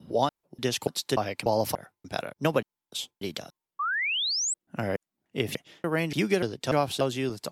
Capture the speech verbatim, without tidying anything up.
one disqualified to buy a qualifier competitor. Nobody does. He does. All right. If you arrange, you get her, the telegraph tells you that